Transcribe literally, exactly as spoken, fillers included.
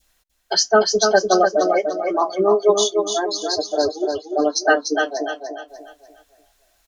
Està al costat de la paret amb els noms dels soldats desapareguts de l'estat d'Israel.